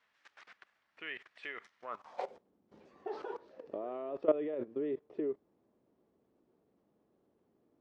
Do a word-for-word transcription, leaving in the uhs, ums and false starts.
Three, two, one. uh, I'll start again. Three, two.